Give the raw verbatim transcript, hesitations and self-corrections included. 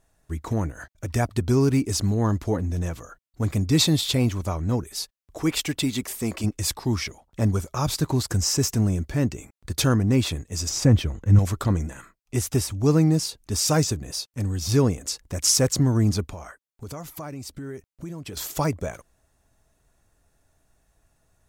Every corner, adaptability is more important than ever. When conditions change without notice, quick strategic thinking is crucial. And with obstacles consistently impending, determination is essential in overcoming them. It's this willingness, decisiveness, and resilience that sets Marines apart. With our fighting spirit, we don't just fight battles.